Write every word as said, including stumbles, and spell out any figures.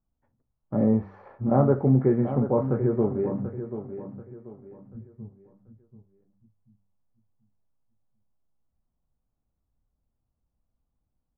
Mas nada como que a gente não possa resolver, né?